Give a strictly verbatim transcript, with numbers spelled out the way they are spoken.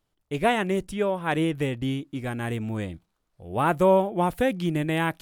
Igayanĩtio harĩ thendi igana rĩmwe. Watho wa bengi nene ya